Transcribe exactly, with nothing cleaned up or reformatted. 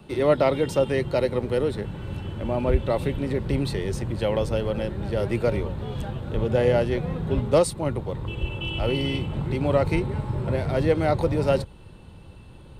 એવા ટાર્ગેટ સાથે એક કાર્યક્રમ કર્યો છે। એમાં અમારી ટ્રાફિકની જે ટીમ છે એસીપી ચાવડા સાહેબ અને બીજા અધિકારીઓ એ બધાએ આજે કુલ દસ પોઈન્ટ ઉપર આવી ટીમો રાખી અને આજે અમે આખો દિવસ આજ